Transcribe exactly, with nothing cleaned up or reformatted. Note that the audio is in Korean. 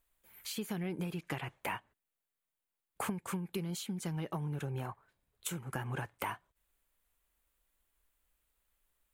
시선을 내리깔았다. 쿵쿵 뛰는 심장을 억누르며 준우가 물었다.